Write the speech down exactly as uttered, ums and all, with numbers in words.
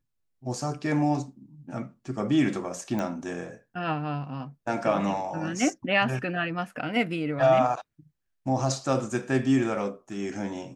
お酒も、あていうかビールとか好きなんで、ああ、ああ、なんかあの、ね、出やすくなりますからね、ビールはね。もう走った後絶対ビールだろうっていうふうに